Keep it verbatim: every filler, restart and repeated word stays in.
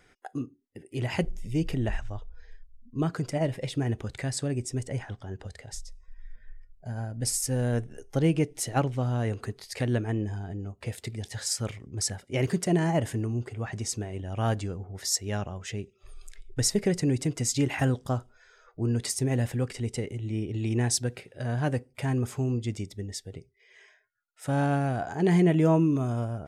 إلى حد ذيك اللحظة ما كنت أعرف إيش معنى بودكاست ولا قد سمعت أي حلقة عن البودكاست. آه بس آه طريقة عرضها يوم كنت تتكلم عنها إنه كيف تقدر تخسر مسافة، يعني كنت أنا أعرف إنه ممكن الواحد يسمع إلى راديو وهو في السيارة أو شيء، بس فكرة إنه يتم تسجيل حلقة وإنه تستمع لها في الوقت اللي ت... اللي اللي يناسبك، آه هذا كان مفهوم جديد بالنسبة لي. فأنا هنا اليوم آه